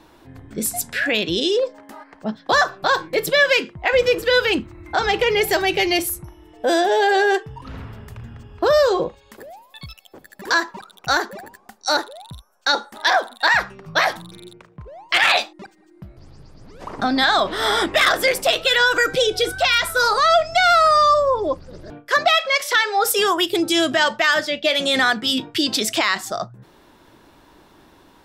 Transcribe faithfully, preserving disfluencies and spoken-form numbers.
This is pretty. Oh, oh, oh, it's moving. Everything's moving. Oh my goodness, oh my goodness. Uh, oh. Uh, uh, uh, oh, oh, ah, ah. I got it. Oh no, Bowser's taken over Peach's castle. Oh no. Come back next time, we'll see what we can do about Bowser getting in on Be- Peach's castle.